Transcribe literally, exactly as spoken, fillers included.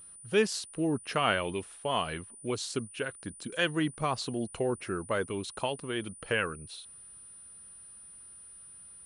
This poor child of five was subjected to every possible torture by those cultivated parents.